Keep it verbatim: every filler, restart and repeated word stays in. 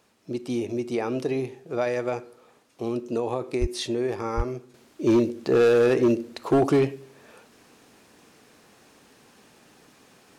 mit den mit die anderen Weiber und nachher geht es schnell heim in, äh, in die Kugel.